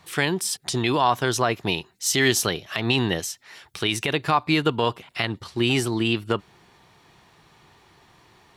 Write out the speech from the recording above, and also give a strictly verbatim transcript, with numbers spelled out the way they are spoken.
Friends, to new authors like me, seriously, I mean this. Please get a copy of the book and please leave the